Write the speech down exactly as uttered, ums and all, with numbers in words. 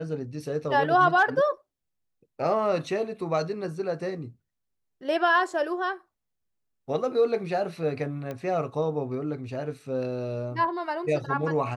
نزلت دي ساعتها وجابت شالوها مية برضو؟ سنة. اه اتشالت وبعدين نزلها تاني. ليه بقى شالوها؟ والله بيقول لك مش عارف كان فيها رقابة، وبيقول لك مش عارف لا، آه، هما مالهمش فيها دعوة. خمور